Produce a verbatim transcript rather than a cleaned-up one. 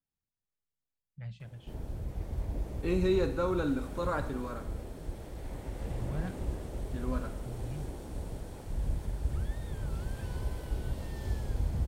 ماشي يا باشا. ايه هي الدولة اللي اخترعت الورق؟ الورق. الورق. الهند.